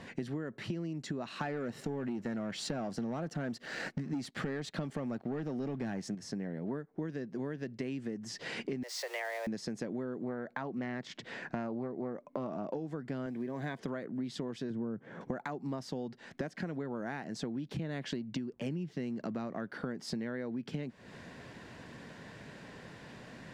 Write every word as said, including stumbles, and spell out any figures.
is we're appealing to a higher authority than ourselves. And a lot of times th- these prayers come from like, we're the little guys in the scenario. We're, we're the, we're the Davids in this scenario, in the sense that we're, we're outmatched. Uh, we're, we're uh, overgunned. We don't have the right resources. We're, we're outmuscled. That's kind of where we're at. And so we can't actually do anything about our current scenario. We can't